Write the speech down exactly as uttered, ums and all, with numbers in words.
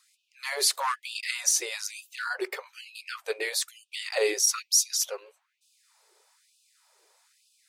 News Corp B A C is the third component of the News Corp B A subsystem.